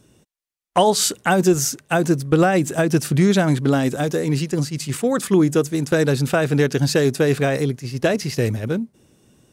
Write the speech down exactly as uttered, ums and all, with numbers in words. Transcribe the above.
Als uit het, uit het beleid, uit het verduurzamingsbeleid, uit de energietransitie voortvloeit dat we in tweeduizend vijfendertig een C O twee vrij elektriciteitssysteem hebben,